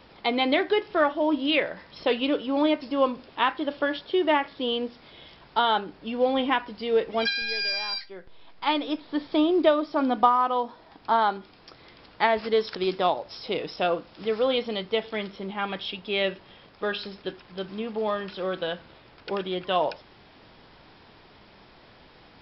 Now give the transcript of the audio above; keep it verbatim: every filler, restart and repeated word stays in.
and then they're good for a whole year. So you don't, you only have to do them after the first two vaccines. Um, you only have to do it once a year thereafter. And it's the same dose on the bottle um, as it is for the adults too. So there really isn't a difference in how much you give versus the, the newborns or the or the adults.